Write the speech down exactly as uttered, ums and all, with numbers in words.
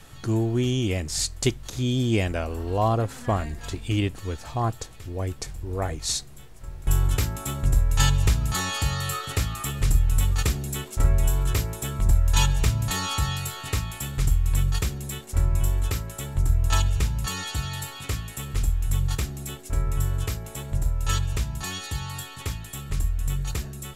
gooey and sticky and a lot of fun to eat it with hot white rice.